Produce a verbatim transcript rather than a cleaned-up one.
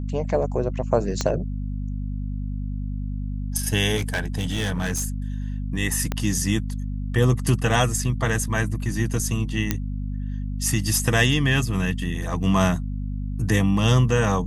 tinha aquela coisa pra fazer, sabe? Sei, cara, entendi. É, mas nesse quesito, pelo que tu traz, assim, parece mais do quesito, assim, de se distrair mesmo, né? De alguma demanda,